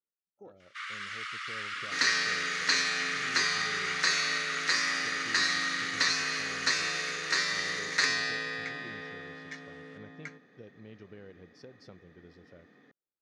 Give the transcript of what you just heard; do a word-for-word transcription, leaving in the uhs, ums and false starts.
Of course. Uh, and her portrayal of Catherine. And I think that Majel Barrett had said something to this effect.